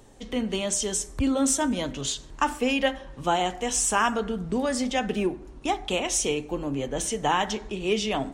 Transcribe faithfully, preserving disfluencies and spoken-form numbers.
de tendências e lançamentos. A feira vai até sábado, doze de abril, e aquece a economia da cidade e região.